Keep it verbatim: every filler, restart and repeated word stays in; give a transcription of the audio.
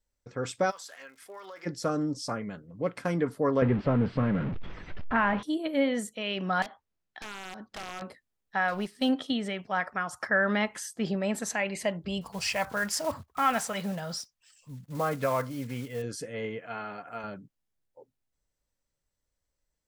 with her spouse and four-legged son, Simon. What kind of four-legged son is Simon? Uh, he is a mutt uh, dog. Uh, we think he's a black mouse cur mix. The Humane Society said Beagle Shepherd, so honestly, who knows? My dog, Evie, is a... Uh, uh,